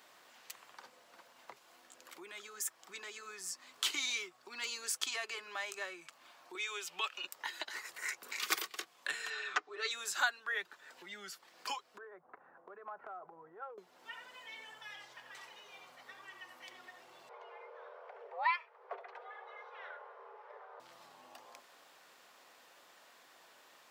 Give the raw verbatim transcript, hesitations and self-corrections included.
We no use, we no use key. We no use key again, my guy. We use button. We don't use handbrake. We use foot brake. What am I talking about, yo? What?